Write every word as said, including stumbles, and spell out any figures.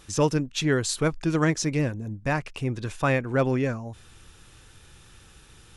Exultant cheers swept through the ranks again, and back came the defiant rebel yell.